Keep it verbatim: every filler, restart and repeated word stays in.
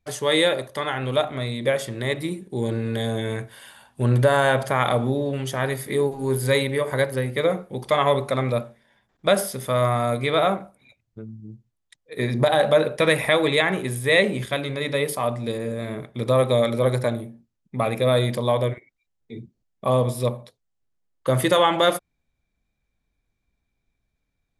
شوية اقتنع انه لا ما يبيعش النادي، وان وان ده بتاع ابوه ومش عارف ايه وازاي يبيعوا حاجات زي كده، واقتنع هو بالكلام ده. بس فجه بقى بقى بقى ابتدى يحاول يعني ازاي يخلي النادي ده يصعد ل... لدرجة لدرجة تانية. بعد كده بقى يطلعوا دوري. اه بالظبط. كان في طبعا بقى